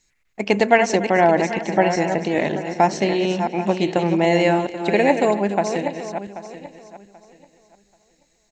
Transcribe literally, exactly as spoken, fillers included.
¿Qué te pareció por ahora? ¿Qué te pareció este nivel? ¿Fácil? ¿Un poquito medio? Yo creo que estuvo muy fácil.